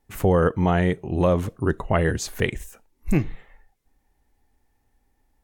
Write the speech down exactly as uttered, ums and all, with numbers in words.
for My Love Requires Faith. Hmm.